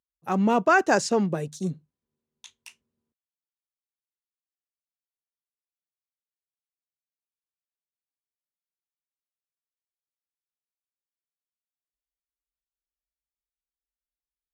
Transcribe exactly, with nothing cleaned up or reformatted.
amma ba ta son baƙi.